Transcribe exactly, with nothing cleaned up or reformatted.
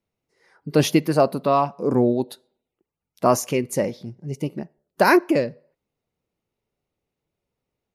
Und dann steht das Auto da, rot, das Kennzeichen. Und ich denke mir, danke!